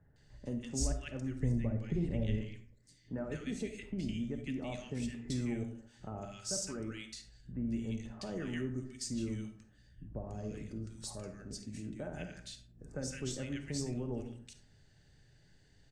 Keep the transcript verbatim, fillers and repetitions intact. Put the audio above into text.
and select everything by hitting A. Now, if you hit P, you get the option to uh, separate the entire Rubik's Cube by loose parts. And if you do that, essentially every single little